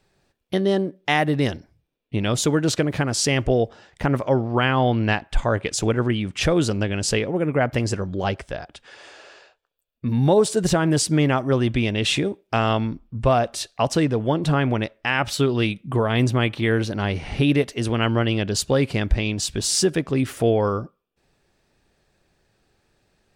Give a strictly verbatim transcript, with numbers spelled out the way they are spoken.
and then add it in. You know, so we're just going to kind of sample kind of around that target. So whatever you've chosen, they're going to say, oh, we're going to grab things that are like that. Most of the time, this may not really be an issue, um, but I'll tell you the one time when it absolutely grinds my gears and I hate it is when I'm running a display campaign specifically for